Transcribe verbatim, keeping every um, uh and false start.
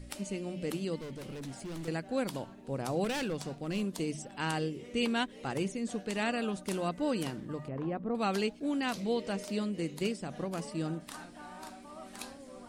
en un periodo de revisión del acuerdo. Por ahora, los oponentes al tema parecen superar a los que lo apoyan, lo que haría probable una votación de desaprobación